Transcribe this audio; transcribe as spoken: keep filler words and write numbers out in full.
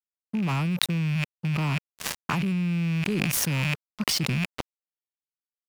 마음 좀 뭔가 아린 게 있어요. 확실히.